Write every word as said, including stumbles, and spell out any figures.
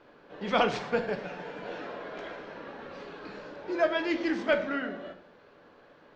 Il va le faire. Il avait dit qu'il ne le ferait plus.